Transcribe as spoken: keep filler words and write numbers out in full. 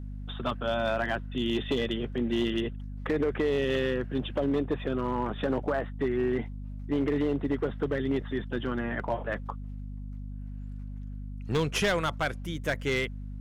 da ragazzi seri, quindi credo che principalmente siano, siano questi gli ingredienti di questo bel inizio di stagione. Ecco. Non c'è una partita che